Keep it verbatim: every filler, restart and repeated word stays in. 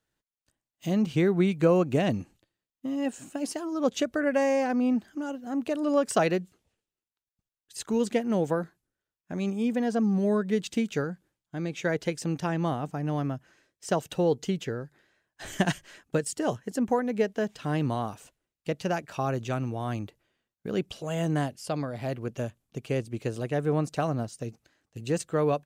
And here we go again. If I sound a little chipper today, I mean, I'm not, I'm getting a little excited. School's getting over. I mean, even as a mortgage teacher, I make sure I take some time off. I know I'm a self-told teacher, but still, it's important to get the time off. Get to that cottage, unwind. Really plan that summer ahead with the, the kids because like everyone's telling us, they, they just grow up